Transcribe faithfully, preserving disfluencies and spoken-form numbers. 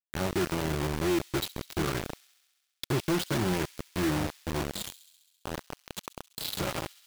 how they're going to remove this material. So the first thing we have to do is uh, set up